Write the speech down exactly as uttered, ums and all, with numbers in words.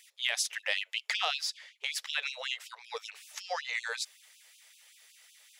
yesterday because he's played in the league for more than four years.